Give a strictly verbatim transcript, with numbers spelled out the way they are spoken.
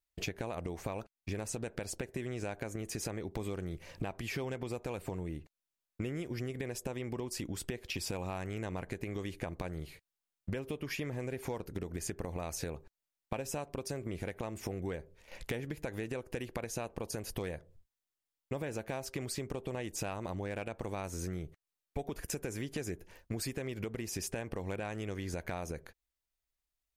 Čekal a doufal, že na sebe perspektivní zákazníci sami upozorní, napíšou nebo zatelefonují. Nyní už nikdy nestavím budoucí úspěch či selhání na marketingových kampaních. Byl to tuším Henry Ford, kdo kdysi prohlásil. padesát procent mých reklam funguje. Kéž bych tak věděl, kterých padesát procent to je. Nové zakázky musím proto najít sám a moje rada pro vás zní. Pokud chcete zvítězit, musíte mít dobrý systém pro hledání nových zakázek.